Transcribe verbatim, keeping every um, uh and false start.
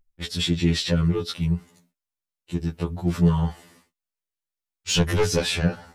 Wiesz, co się dzieje z ciałem ludzkim, kiedy to gówno przegryza się